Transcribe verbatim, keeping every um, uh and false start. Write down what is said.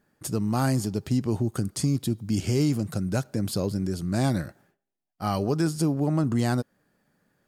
to the minds of the people who continue to behave and conduct themselves in this manner. Uh, what is the woman, Brianna?